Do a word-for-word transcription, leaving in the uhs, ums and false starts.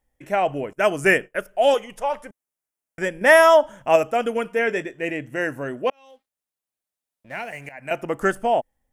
Cowboys. That was it. That's all you talked about. And then now, uh, the Thunder went there. They, they did very, very well. Now they ain't got nothing but Chris Paul.